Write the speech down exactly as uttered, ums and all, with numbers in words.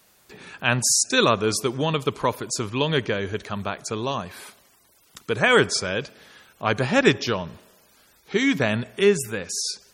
and still others that one of the prophets of long ago had come back to life. But Herod said, I beheaded John. Who then is this